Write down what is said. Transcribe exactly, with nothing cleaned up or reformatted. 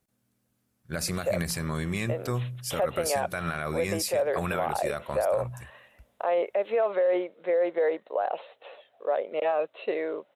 Las imágenes en movimiento se representan a la audiencia a una velocidad constante. I, I feel very, very, very blessed right now to